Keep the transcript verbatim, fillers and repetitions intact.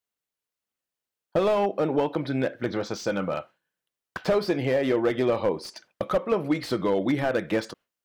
Hello and welcome to Netflix versus Cinema. Tosin here, your regular host. A couple of weeks ago, we had a guest